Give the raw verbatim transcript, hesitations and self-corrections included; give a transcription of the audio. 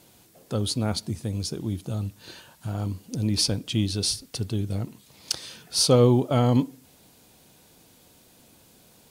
those nasty things that we've done. Um, and he sent Jesus to do that. So um,